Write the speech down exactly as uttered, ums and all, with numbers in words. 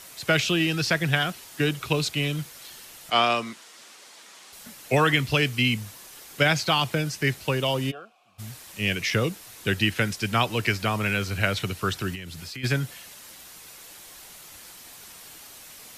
especially in the second half. Good, close game. Um, Oregon played the best offense they've played all year, and it showed. Their defense did not look as dominant as it has for the first three games of the season.